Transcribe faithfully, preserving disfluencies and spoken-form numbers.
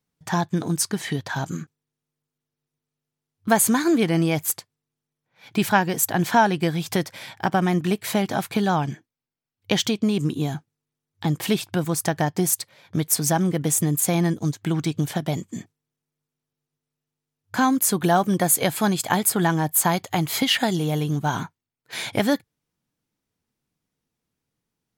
Taten uns geführt haben. »Was machen wir denn jetzt?« Die Frage ist an Farley gerichtet, aber mein Blick fällt auf Killorn. Er steht neben ihr. Ein pflichtbewusster Gardist mit zusammengebissenen Zähnen und blutigen Verbänden. Kaum zu glauben, dass er vor nicht allzu langer Zeit ein Fischerlehrling war. Er wirkt